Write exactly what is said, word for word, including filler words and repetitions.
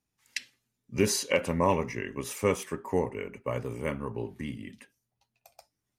This etymology was first recorded by the Venerable Bede.